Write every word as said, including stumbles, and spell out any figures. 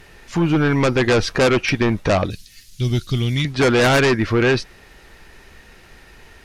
Diffuso nel Madagascar occidentale, dove colonizza le aree di foreste